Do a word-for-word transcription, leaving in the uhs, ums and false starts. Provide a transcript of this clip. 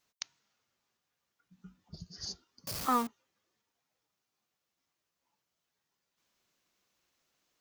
un